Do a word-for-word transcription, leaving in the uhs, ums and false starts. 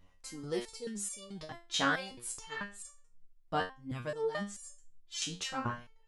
To lift him seemed a giant's task, but nevertheless she tried.